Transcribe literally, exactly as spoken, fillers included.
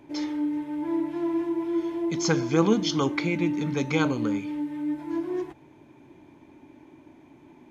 It's a village located in the Galilee.